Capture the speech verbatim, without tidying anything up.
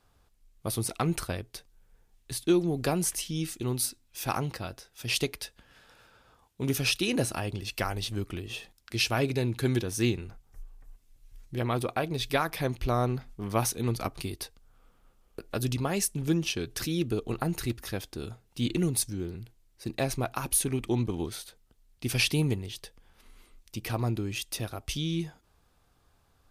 was uns antreibt, ist irgendwo ganz tief in uns verankert, versteckt. Und wir verstehen das eigentlich gar nicht wirklich, geschweige denn können wir das sehen. Wir haben also eigentlich gar keinen Plan, was in uns abgeht. Also die meisten Wünsche, Triebe und Antriebskräfte, die in uns wühlen, sind erstmal absolut unbewusst. Die verstehen wir nicht. Die kann man durch Therapie